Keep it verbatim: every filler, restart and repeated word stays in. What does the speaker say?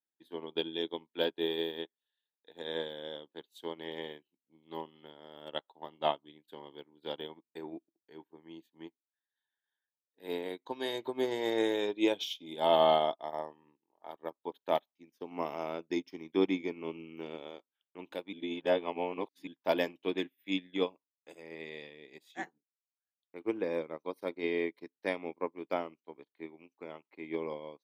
Ci sono delle complete, ehm, persone non raccomandabili, insomma, per usare eu eu eufemismi. Ehm, come come riesci a a mhmm, a rapportarti, insomma, a dei genitori che non non capilegano il talento del figlio, ehm, e si Eh. e quella è una cosa che che temo proprio tanto, perché comunque anche io l'ho